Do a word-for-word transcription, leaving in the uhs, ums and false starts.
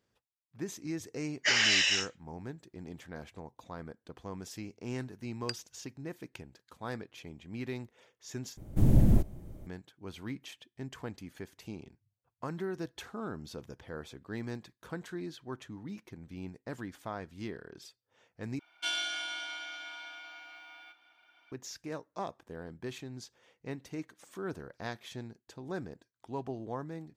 This is a major moment in international climate diplomacy and the most significant climate change meeting since agreement was reached in twenty fifteen. Under the terms of the Paris Agreement, countries were to reconvene every five years, and the would scale up their ambitions and take further action to limit global warming